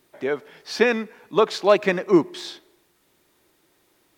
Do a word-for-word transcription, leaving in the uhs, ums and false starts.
Sin looks like an oops.